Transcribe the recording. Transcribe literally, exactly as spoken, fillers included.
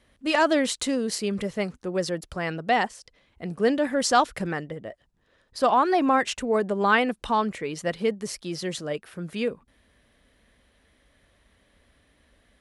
The others, too, seemed to think the wizard's plan the best, and Glinda herself commended it. So on they marched toward the line of palm trees that hid the Skeezers' lake from view.